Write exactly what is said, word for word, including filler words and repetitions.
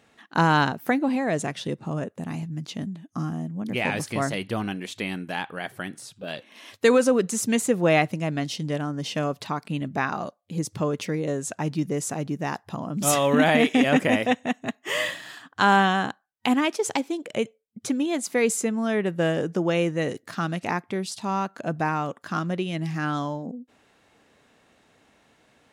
Uh, Frank O'Hara is actually a poet that I have mentioned on Wonderful Yeah, I was going to say, don't understand that reference, but... There was a dismissive way, I think I mentioned it on the show, of talking about his poetry as I do this, I do that poems. Oh, right. Yeah, okay. uh, and I just, I think, it, to me, it's very similar to the the way that comic actors talk about comedy and how...